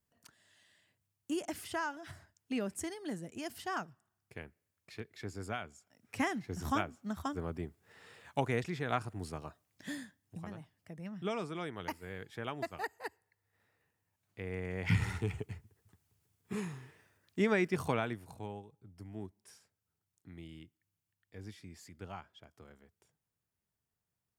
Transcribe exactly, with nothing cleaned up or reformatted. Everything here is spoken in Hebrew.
אי אפשר להיות צינים לזה, אי אפשר. כן, כש, כשזה זז. כן, כשזה נכון, זז. נכון. זה מדהים. אוקיי, יש לי שאלה אחת מוזרה. אימאלה, קדימה. לא, לא, זה לא אימאלה, זה שאלה מוזרה. אם היית יכולה לבחור דמות מאיזושהי סדרה שאת אוהבת,